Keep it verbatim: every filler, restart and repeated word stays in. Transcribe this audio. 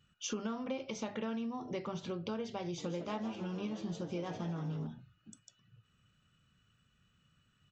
Su nombre es acrónimo de Constructores Vallisoletanos Reunidos en Sociedad Anónima.